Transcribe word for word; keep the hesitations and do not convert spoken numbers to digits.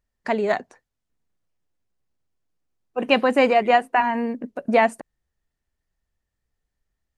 calidad, porque pues ellas ya están, ya